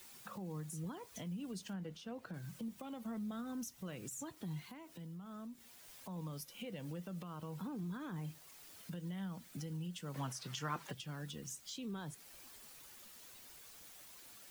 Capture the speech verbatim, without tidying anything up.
Cords. What? And he was trying to choke her in front of her mom's place. What the heck? And Mom almost hit him with a bottle. Oh, my. But now Denitra wants to drop the charges. She must.